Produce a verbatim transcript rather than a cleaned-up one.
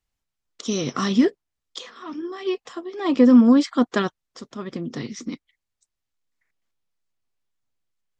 ケー、あ、ユッケはあんまり食べないけども美味しかったらちょっと食べてみたいですね。